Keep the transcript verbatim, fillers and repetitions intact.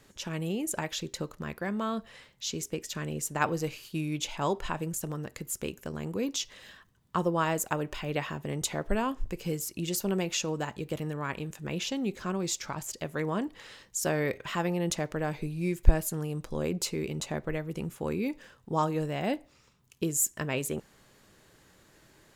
Chinese. I actually took my grandma. She speaks Chinese. So that was a huge help, having someone that could speak the language. Otherwise, I would pay to have an interpreter, because you just want to make sure that you're getting the right information. You can't always trust everyone. So having an interpreter who you've personally employed to interpret everything for you while you're there is amazing.